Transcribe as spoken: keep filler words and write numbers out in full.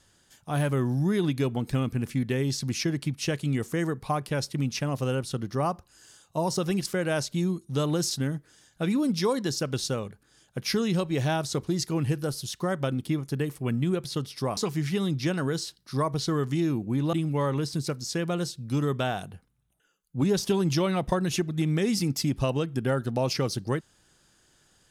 I have a really good one coming up in a few days, so be sure to keep checking your favorite podcast streaming channel for that episode to drop. Also, I think it's fair to ask you, the listener, have you enjoyed this episode? I truly hope you have, so please go and hit that subscribe button to keep up to date for when new episodes drop. So if you're feeling generous, drop us a review. We love hearing what our listeners have to say about us, good or bad. We are still enjoying our partnership with the amazing TeePublic. The Derek Duval Show is a great...